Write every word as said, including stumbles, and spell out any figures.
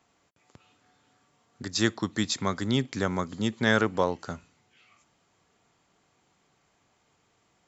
где купить магнит для магнитная рыбалка